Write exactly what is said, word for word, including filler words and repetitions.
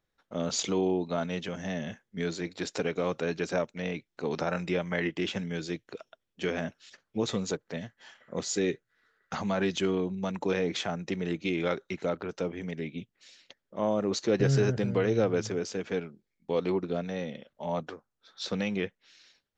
Slow गाने जो हैं, म्यूजिक जिस तरह का होता है, जैसे आपने एक उदाहरण दिया मेडिटेशन म्यूजिक जो है, वो सुन सकते हैं। उससे हमारे जो मन को है एक शांति मिलेगी, एका, एकाग्रता भी मिलेगी। और उसके बाद जैसे हम्म जैसे हम्म दिन हम्म बढ़ेगा हम्म, वैसे हम्म। वैसे फिर बॉलीवुड गाने और सुनेंगे।